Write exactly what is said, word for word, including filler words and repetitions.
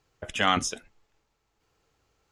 Johnson.